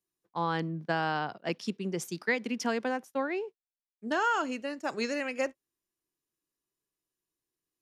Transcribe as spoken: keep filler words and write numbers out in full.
on the like keeping the secret. Did he tell you about that story? No, he didn't tell we didn't even get